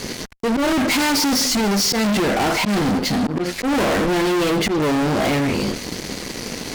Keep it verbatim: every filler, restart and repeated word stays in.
The road passes through the center of Hamilton before running into rural areas.